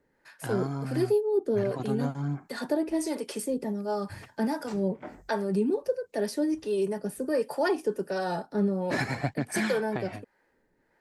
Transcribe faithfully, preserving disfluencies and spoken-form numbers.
そう、フルリあモーあ、なるほどトになっな。て働き始めて気づいたのが、あ、なんかもう、あの、リモートだったら正直、なんかすごい怖い人とか、あの、ちょっとなんか、はいはい。